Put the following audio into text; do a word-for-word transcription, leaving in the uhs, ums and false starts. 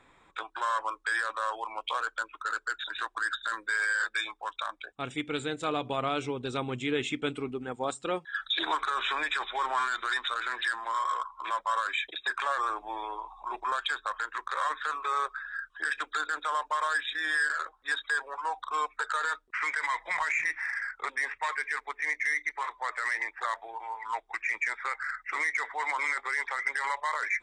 întâmpla în perioada următoare, pentru că, repet, sunt jocuri extrem de, de importante. Ar fi prezența la baraj o dezamăgire și pentru dumneavoastră? Sigur că sub nicio formă nu ne dorim să ajungem la baraj. Este clar lucrul acesta, pentru că altfel, eu știu, prezența la baraj este un loc pe care suntem acum și din spate cel puțin nicio echipă nu poate amenința locul cinci, însă sub nicio formă nu ne dorim să ajungem la baraj.